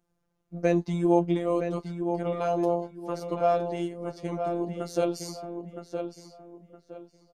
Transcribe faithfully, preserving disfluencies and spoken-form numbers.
Bentivoglio and Girolamo Frescobaldi with him to Brussels.